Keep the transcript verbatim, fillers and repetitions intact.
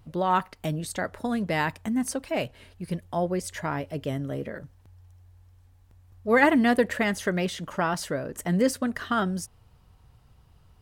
blocked and you start pulling back, and that's okay. You can always try again later. We're at another transformation crossroads, and this one comes